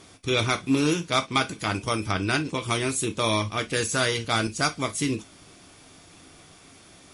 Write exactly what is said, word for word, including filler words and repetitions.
เพื่อรับมือกับมาตรการผ่อนผันนั้นพวกเขายังสืบต่อเอาใจใส่การซักวัคซีน